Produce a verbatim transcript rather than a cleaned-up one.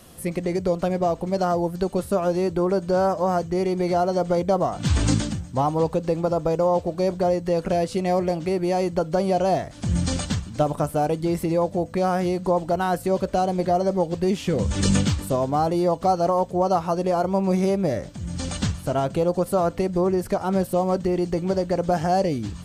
sinka dhigi doonta miba ku mid ah wafdo ku socday dawladda oo hadeeri magaalada Baydhabo maamulka degmada Baydhabo ku qeyb galay deeq raashin oo lan qeybiyay dad dan yar ah dab khasaare jeysay oo ku kaahay goob ganacsi oo ka taala magaalada Muqdisho Soomaaliya oo qadar oo ku wada hadlay armo muhiim ah saraakiil ku socotay booliska ama Soomaaliya degmada Garbahaari